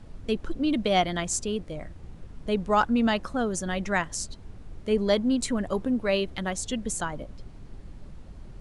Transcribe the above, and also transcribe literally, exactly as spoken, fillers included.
They put me to bed and I stayed there. They brought me my clothes and I dressed. They led me to an open grave and I stood beside it.